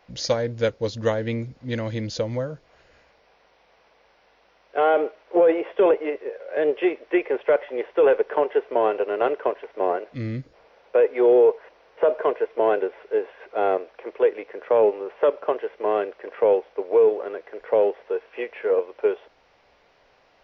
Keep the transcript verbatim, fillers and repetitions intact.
side that was driving, you know, him somewhere? Um, well, you still, you, in G- deconstruction, you still have a conscious mind and an unconscious mind, mm. but your subconscious mind is, is um, completely controlled, and the subconscious mind controls the will and it controls the future of the person.